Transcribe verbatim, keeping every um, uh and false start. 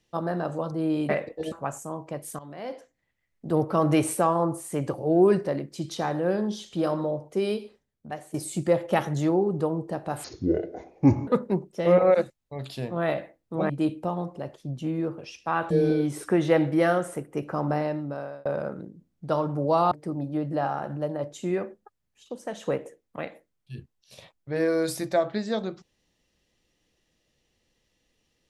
quand même avoir des ouais. trois cents, quatre cents mètres. Donc, en descente, c'est drôle, tu as le petit challenge. Puis en montée, bah, c'est super cardio, donc tu n'as pas froid. Okay. Ouais, ok. Ouais, ouais. Des pentes là, qui durent, je sais pas. Puis, ce que j'aime bien, c'est que tu es quand même euh, dans le bois, au milieu de la, de la nature. Je trouve ça chouette. Ouais. Mais euh, c'était un plaisir de